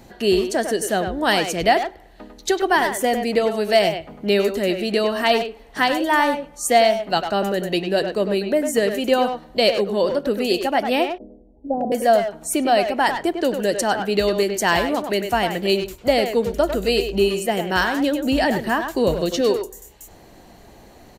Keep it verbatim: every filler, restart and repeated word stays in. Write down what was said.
ký cho sự sống ngoài trái đất. Chúc các bạn xem video vui vẻ. Nếu thấy video hay, hãy like, share và comment bình luận của mình bên dưới video để ủng hộ tốt thú vị các bạn nhé. Và bây giờ, xin mời các bạn tiếp tục lựa chọn video bên trái hoặc bên phải màn hình để cùng tốt thú vị đi giải mã những bí ẩn khác của vũ trụ.